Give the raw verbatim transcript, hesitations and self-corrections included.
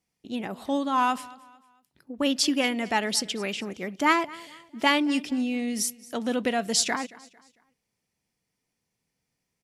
you know, hold off, wait till you get in a better situation with your debt. Then you can use a little bit of the strategy